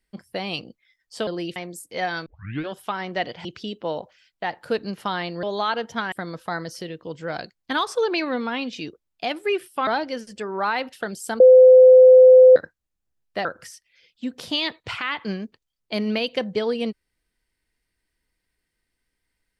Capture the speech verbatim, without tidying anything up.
thing. So really times um, you'll find that it had people that couldn't find a lot of time from a pharmaceutical drug. And also let me remind you, every drug is derived from some that works. You can't patent and make a billion